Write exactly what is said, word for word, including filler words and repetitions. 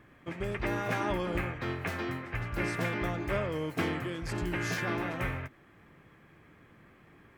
The midnight hour is when my love begins to shine.